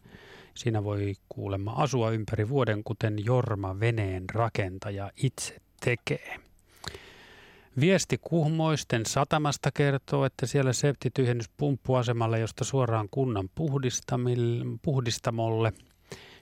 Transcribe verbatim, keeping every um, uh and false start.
Siinä voi kuulemma asua ympäri vuoden, kuten Jorma veneen rakentaja itse tekee. Viesti Kuhmoisten satamasta kertoo, että siellä septityhjennys pumppuasemalle, josta suoraan kunnan puhdistamolle.